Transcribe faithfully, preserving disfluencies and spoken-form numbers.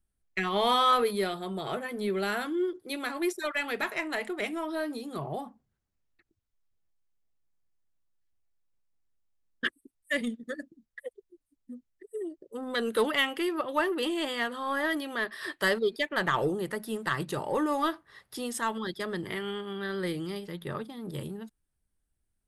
Đó, bây giờ họ mở ra nhiều lắm. Nhưng mà không biết sao ra ngoài Bắc ăn lại có vẻ ngon hơn nhỉ, ngộ. Mình cũng ăn cái quán vỉa hè thôi á, nhưng mà tại vì chắc là đậu người ta chiên tại chỗ luôn á, chiên xong rồi cho mình ăn liền ngay tại chỗ, cho nên vậy nó